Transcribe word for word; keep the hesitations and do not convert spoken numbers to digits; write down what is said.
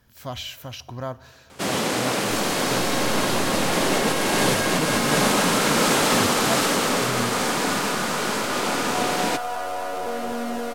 Faz, faz cobrar...